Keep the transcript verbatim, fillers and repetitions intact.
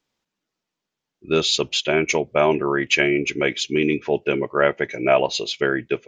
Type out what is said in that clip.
This substantial boundary change makes meaningful demographic analysis very difficult.